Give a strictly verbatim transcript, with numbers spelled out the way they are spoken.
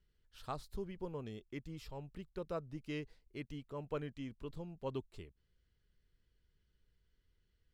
স্বাস্থ্য বিপণনে এটি সম্পৃক্ততার দিকে এটি কোম্পানিটির প্রথম পদক্ষেপ।